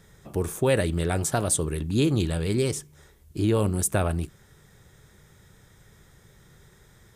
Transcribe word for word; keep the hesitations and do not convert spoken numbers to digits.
por fuera y me lanzaba sobre el bien y la belleza, y yo no estaba ni